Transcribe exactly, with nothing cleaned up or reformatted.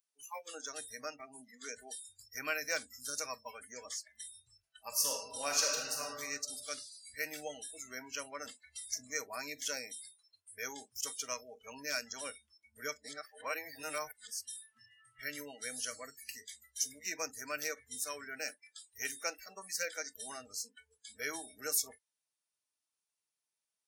황운원 장의 대만 방문 이후에도 대만에 대한 군사적 압박을 이어갔습니다. 앞서 동아시아 정상회의에 참석한 페니 웡 호주 외무장관은 중국의 왕이 부장이 매우 부적절하고 영내 안정을 무력 행하는 행위라고 했습니다. 페니 웡 외무장관은 특히 중국이 이번 대만 해역 군사훈련에 대륙간 탄도미사일까지 동원한 것은 매우 우려스럽고